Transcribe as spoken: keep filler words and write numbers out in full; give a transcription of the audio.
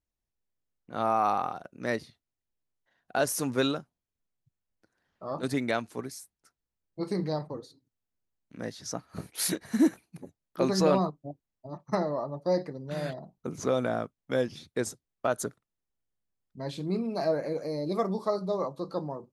اه ماشي. استون فيلا. اه. نوتنجهام فورست. نوتنجهام فورست. ماشي صح. نوتنجهام. خلصان. انا أنا فاكر ان هي. خلصان يا عم ماشي اسم. واحد صفر. ماشي. مين آه، آه، آه، ليفربول خد دوري الابطال كام مره؟